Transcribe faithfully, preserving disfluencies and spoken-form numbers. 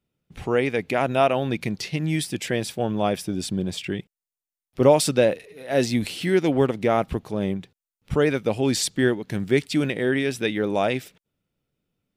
pray that God not only continues to transform lives through this ministry, but also that as you hear the word of God proclaimed, pray that the Holy Spirit will convict you in areas that your life